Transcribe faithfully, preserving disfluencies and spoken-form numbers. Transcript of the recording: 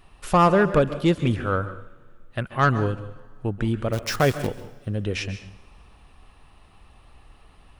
Father, but give me her, and Arnwood will be but a trifle in addition.